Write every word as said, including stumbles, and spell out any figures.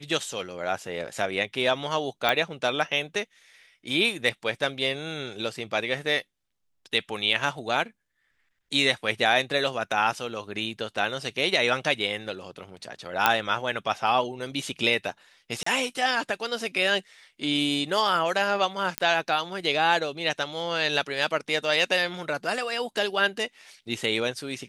yo solo, ¿verdad? Se- sabían que íbamos a buscar y a juntar la gente y después también los simpáticos te, te ponías a jugar y después ya entre los batazos, los gritos, tal, no sé qué, ya iban cayendo los otros muchachos, ¿verdad? Además, bueno, pasaba uno en bicicleta. Y decía, ay, ya, ¿hasta cuándo se quedan? Y no, ahora vamos a estar, acabamos de llegar, o mira, estamos en la primera partida, todavía tenemos un rato, dale, voy a buscar el guante. Y se iba en su bicicleta.